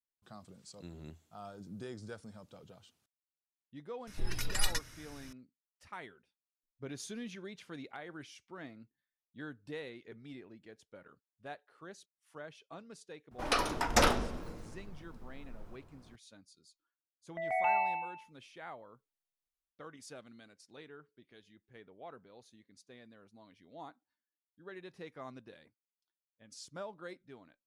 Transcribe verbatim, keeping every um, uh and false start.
confident. So mm-hmm. uh, Diggs definitely helped out Josh. You go into your shower feeling tired, but as soon as you reach for the Irish Spring, your day immediately gets better. That crisp, fresh, unmistakable zings your brain and awakens your senses. So when you finally emerge from the shower, thirty-seven minutes later, because you pay the water bill so you can stay in there as long as you want, you're ready to take on the day and smell great doing it.